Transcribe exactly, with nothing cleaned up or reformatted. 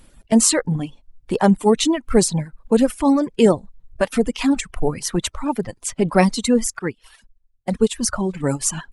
And certainly the unfortunate prisoner would have fallen ill but for the counterpoise which Providence had granted to his grief, and which was called Rosa.